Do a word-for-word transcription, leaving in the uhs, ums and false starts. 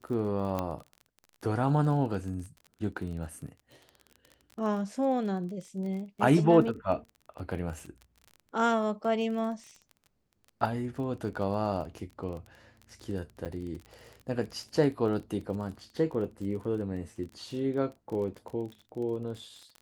僕はドラマの方が全然よく見ますね。ああ、そうなんですね。え、相ちなみに、棒とかわかります？ああ、わかります。相棒とかは結構好きだったり、なんかちっちゃい頃っていうか、まあちっちゃい頃っていうほどでもないですけど、中学校、高校のし